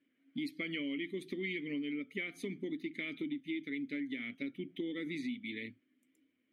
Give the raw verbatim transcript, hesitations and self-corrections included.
Gli spagnoli costruirono nella piazza un porticato di pietra intagliata tuttora visibile.